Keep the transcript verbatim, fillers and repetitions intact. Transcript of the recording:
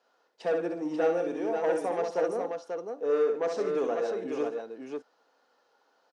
kendilerini ilana veriyor. Halı saha maçlarına, maçlarına e, maça gidiyorlar maça yani. Gidiyorlar ücret, yani ücret